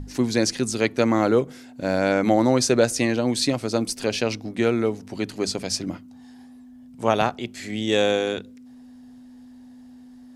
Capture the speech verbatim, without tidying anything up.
Vous pouvez vous inscrire directement là. Euh, mon nom est Sébastien Jean aussi. En faisant une petite recherche Google, là, vous pourrez trouver ça facilement. Voilà. Et puis... Euh...